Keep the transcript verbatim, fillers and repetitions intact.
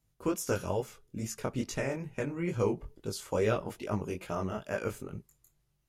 Kurz darauf ließ Kapitän Henry Hope das Feuer auf die Amerikaner eröffnen.